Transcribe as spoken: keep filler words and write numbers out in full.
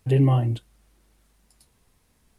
in mind.